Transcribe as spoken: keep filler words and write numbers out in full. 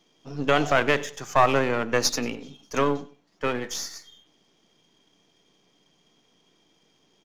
Don't forget to follow your destiny through to its